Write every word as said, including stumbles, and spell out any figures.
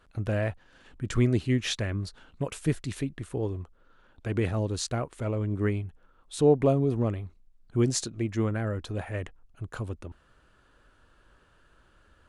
and there, between the huge stems, not fifty feet before them, they beheld a stout fellow in green, sore blown with running, who instantly drew an arrow to the head and covered them.